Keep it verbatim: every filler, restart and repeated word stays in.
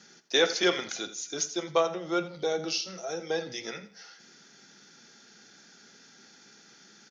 Der Firmensitz ist im baden-württembergischen Allmendingen.